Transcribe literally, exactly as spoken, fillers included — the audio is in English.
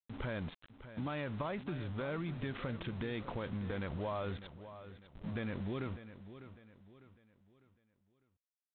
Pence. My advice is very different today, Quentin, than it was, than it would have